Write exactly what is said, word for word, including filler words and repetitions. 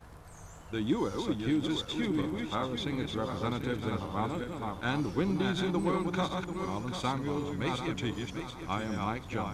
The U S accuses Cuba of harassing its representatives in Havana and Wendy's in the World Cup. Alan Samuels, Mace Ortiz. I am Mike John.